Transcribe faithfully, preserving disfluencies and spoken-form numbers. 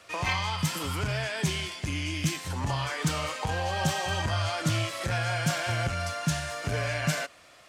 Ach, wenn ich meine